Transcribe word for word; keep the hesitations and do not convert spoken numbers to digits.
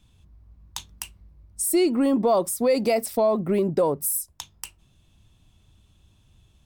See green box wey get four green dots.